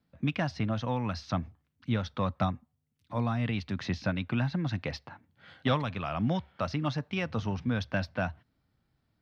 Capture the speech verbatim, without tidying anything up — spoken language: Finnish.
Mikä siinä olisi ollessa, jos tuota, ollaan eristyksissä, niin kyllähän semmoisen kestää jollakin lailla. Mutta siinä on se tietoisuus myös tästä